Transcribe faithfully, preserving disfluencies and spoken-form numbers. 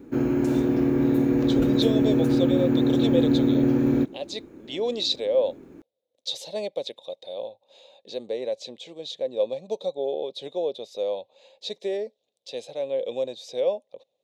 종지음의 목소리는 또 그렇게 매력적이에요. 아직 미혼이시래요. 저 사랑에 빠질 것 같아요. 이젠 매일 아침 출근 시간이 너무 행복하고 즐거워졌어요. 식디 제 사랑을 응원해주세요.